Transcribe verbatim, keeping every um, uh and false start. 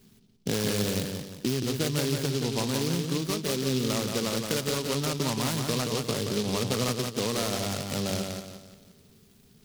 Eh, y entonces me dice, su papá me dijo incluso que la, que la vez que le pegó con a tu mamá y toda la cosa, y que tu mamá le sacó la pistola a la...